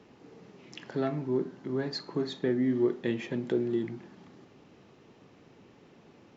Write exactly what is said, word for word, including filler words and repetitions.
Klang Road West Coast Ferry Road and Shenton Lane